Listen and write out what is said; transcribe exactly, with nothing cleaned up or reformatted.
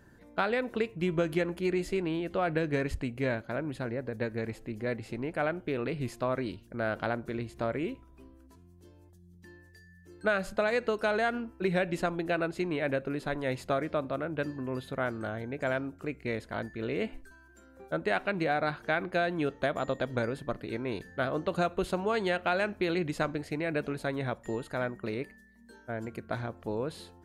Kalian klik di bagian kiri sini, itu ada garis tiga. Kalian bisa lihat ada garis tiga di sini. Kalian pilih history. Nah, kalian pilih history. Nah, setelah itu kalian lihat di samping kanan sini ada tulisannya history, tontonan, dan penelusuran. Nah, ini kalian klik guys, kalian pilih. Nanti akan diarahkan ke new tab atau tab baru seperti ini. Nah, untuk hapus semuanya, kalian pilih di samping sini ada tulisannya hapus. Kalian klik. Nah, ini kita hapus.